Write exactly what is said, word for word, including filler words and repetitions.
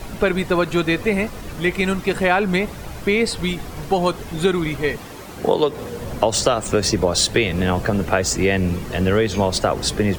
पर भी तवज्जो देते हैं, लेकिन उनके ख्याल में पेस भी बहुत ज़रूरी है। Well, look, I'll start firstly by spin and I'll come to pace at the end, and the reason why I'll start with spin is